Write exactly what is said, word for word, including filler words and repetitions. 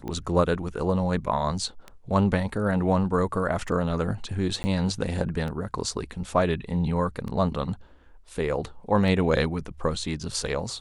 was glutted with Illinois bonds, one banker and one broker after another, to whose hands they had been recklessly confided in New York and London, failed or made away with the proceeds of sales.